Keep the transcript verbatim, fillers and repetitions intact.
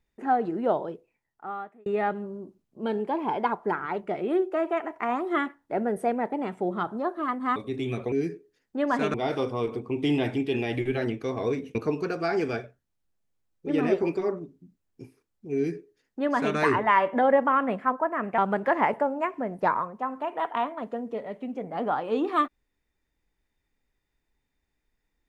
thơ dữ dội. Ờ, thì um, mình có thể đọc lại kỹ cái các đáp án ha, để mình xem là cái nào phù hợp nhất ha anh ha. Tôi chỉ tin là con ư. Nhưng mà sao hiện... gái tôi thôi, tôi không tin là chương trình này đưa ra những câu hỏi không có đáp án như vậy. Bây giờ nếu hiện... không có ừ. Nhưng mà sao hiện đây? Tại là Doraemon này không có nằm trong, mình có thể cân nhắc mình chọn trong các đáp án mà chương trình chương trình đã gợi ý ha.